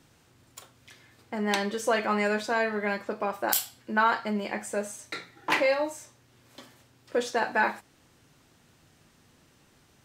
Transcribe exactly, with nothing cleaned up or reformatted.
And then just like on the other side, we're going to clip off that knot in the excess tails, push that back,